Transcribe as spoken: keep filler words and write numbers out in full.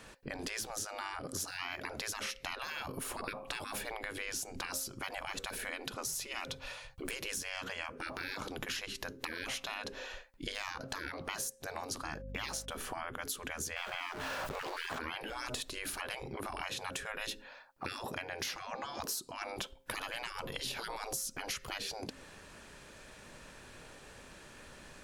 In diesem Sinne sei an dieser Stelle vorab darauf hingewiesen, dass, wenn ihr euch dafür interessiert, wie die Serie Barbarengeschichte darstellt, ihr da am besten in unsere erste Folge zu der Serie reinhört. Die verlinken wir euch natürlich auch in den Shownotes, und Katharina und ich haben uns entsprechend